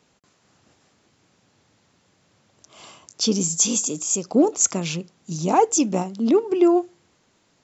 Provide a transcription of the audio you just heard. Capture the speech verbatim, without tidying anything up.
через десять секунд скажи я тебя люблю